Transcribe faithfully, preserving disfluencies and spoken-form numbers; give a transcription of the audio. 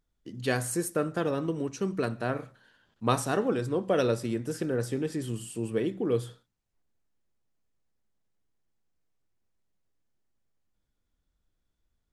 ya se están tardando mucho en plantar más árboles, ¿no? Para las siguientes generaciones y sus, sus vehículos.